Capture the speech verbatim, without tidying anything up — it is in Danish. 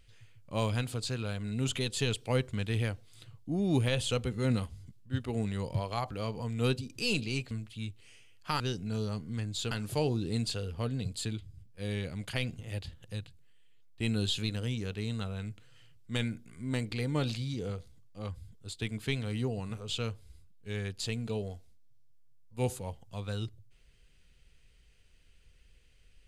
Og han fortæller, at nu skal jeg til at sprøjte med det her. Uha, så begynder byboen jo at raple op om noget, de egentlig ikke de har ved noget om, men som han forud indtaget holdning til øh, omkring, at, at det er noget svineri og det ene og det andet. Men man glemmer lige at, at, at stikke en finger i jorden, og så øh, tænke over, hvorfor og hvad.